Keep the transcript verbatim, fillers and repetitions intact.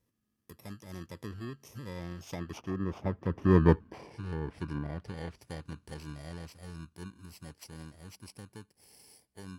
bekommt einen Doppelhut. Äh, sein bestehendes Hauptquartier wird äh, für den NATO-Auftrag mit Personal aus allen Bündnisnationen ausgestattet und